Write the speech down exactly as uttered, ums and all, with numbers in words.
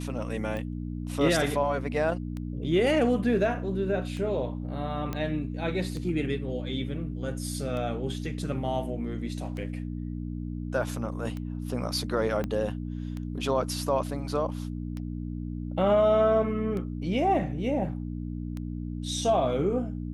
Definitely, mate. First yeah, to five again? Yeah, we'll do that. We'll do that, sure. Um, and I guess to keep it a bit more even, let's uh, we'll stick to the Marvel movies topic. Definitely. I think that's a great idea. Would you like to start things off? Um, yeah, yeah. So,